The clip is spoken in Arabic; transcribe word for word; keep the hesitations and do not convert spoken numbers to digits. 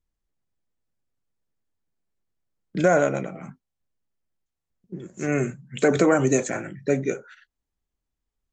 لا لا لا لا. امم محتاج محتاج واحد مدافع، انا محتاج.